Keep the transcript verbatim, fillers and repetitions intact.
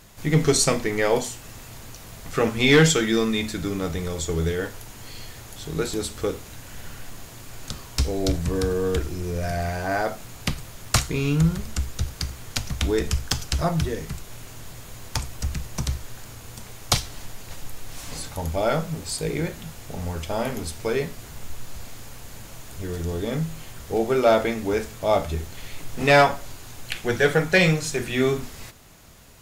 You can put something else from here, so you don't need to do nothing else over there. So let's just put overlapping with object. Let's compile, let's save it one more time, let's play it. Here we go again. Overlapping with object. Now with different things, if you